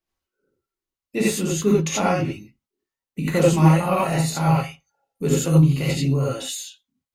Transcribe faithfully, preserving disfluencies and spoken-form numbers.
This was good timing, because my R S I was only getting worse.